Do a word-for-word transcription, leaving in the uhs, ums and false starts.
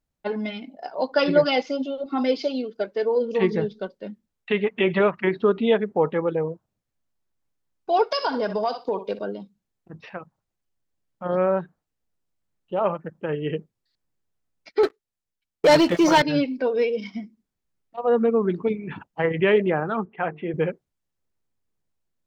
दाल में। और कई ठीक है। लोग ऐसे हैं जो हमेशा यूज करते हैं, रोज ठीक रोज है। यूज करते हैं। ठीक है, एक जगह फिक्स्ड होती है या फिर पोर्टेबल है वो? पोर्टेबल है, बहुत पोर्टेबल है। अच्छा। अ, क्या हो सकता है ये? यार इतनी पोर्टेबल सारी है। हिंट हो गई है। हाँ, मतलब मेरे को बिल्कुल आइडिया ही नहीं आया ना वो क्या चीज़ है।